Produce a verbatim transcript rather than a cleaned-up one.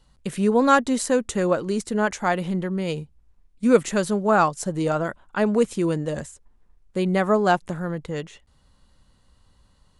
If you will not do so too, at least do not try to hinder me." "You have chosen well," said the other. "I am with you in this." They never left the hermitage.